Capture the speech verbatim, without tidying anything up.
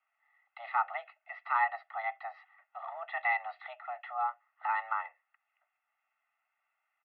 Die Fabrik ist Teil des Projektes Route der Industriekultur Rhein-Main.